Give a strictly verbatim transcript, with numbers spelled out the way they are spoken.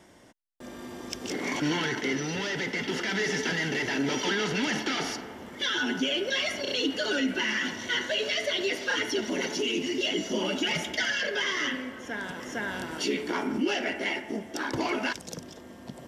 Molten, muévete, tus cables se están enredando con los nuestros. Oye, no es mi culpa. Apenas hay espacio por aquí y el pollo estorba. Sa, sa. Chica, muévete, puta gorda.